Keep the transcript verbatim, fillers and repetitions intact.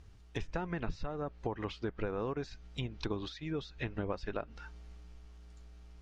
Está amenazada por los depredadores introducidos en Nueva Zelanda.